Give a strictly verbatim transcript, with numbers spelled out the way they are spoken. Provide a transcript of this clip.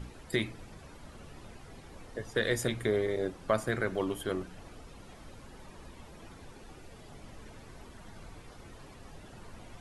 Sí, ese es el que pasa y revoluciona.